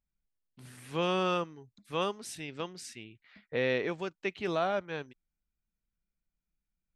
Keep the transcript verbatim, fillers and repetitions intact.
Vamos, vamos sim, vamos sim. É, eu vou ter que ir lá, minha amiga.